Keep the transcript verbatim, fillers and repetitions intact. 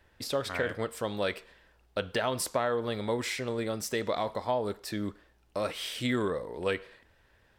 Stark's All character right. went from like a down spiraling, emotionally unstable alcoholic to a hero. Like